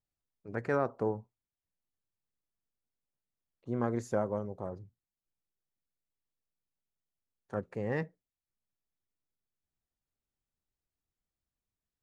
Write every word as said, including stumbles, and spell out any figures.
Daquele ator que emagreceu agora, no caso. Sabe quem é?